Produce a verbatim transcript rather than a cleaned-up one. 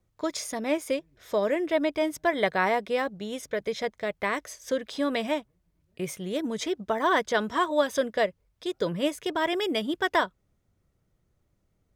कुछ समय से फॉरेन रेमिटेंस पर लगाया गया बीस प्रतिशत का टैक्स सुर्खियों में है, इसलिए मुझे बड़ा अचंभा हुआ सुनकर कि तुम्हें इसके बारे में नहीं पता।